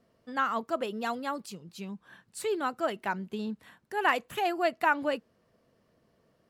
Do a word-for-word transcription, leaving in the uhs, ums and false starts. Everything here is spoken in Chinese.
然后阁袂袅袅上上，喙暖阁会甘甜，阁来退火降火。